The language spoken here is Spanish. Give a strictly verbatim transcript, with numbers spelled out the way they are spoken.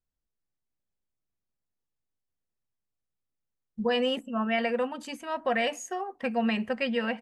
Buenísimo, me alegro muchísimo por eso. Te comento que yo